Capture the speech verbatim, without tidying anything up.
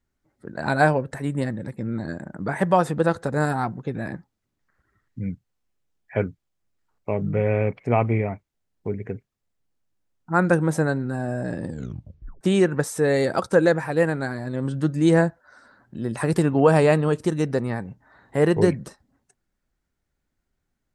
على القهوه بالتحديد يعني، لكن آه، بحب اقعد في البيت اكتر ان انا العب وكده يعني. مم. حلو. طب مم. آه، بتلعب ايه يعني؟ قول لي كده. عندك مثلا آه، كتير، بس آه، اكتر لعبه حاليا انا يعني مشدود ليها، للحاجات اللي جواها يعني، وهي كتير جدا يعني، هي ريد قول لي. ديد.